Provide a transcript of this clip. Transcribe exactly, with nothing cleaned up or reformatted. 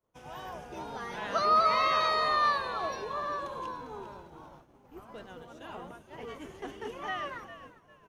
He's putting on a show.